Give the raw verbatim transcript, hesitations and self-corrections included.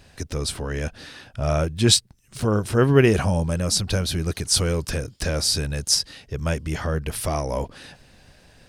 get those for you. Uh, just for for everybody at home, I know sometimes we look at soil t- tests and it's it might be hard to follow.